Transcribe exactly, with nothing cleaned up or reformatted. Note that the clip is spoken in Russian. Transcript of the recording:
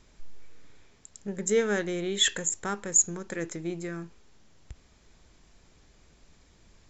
где валеришка с папой смотрят видео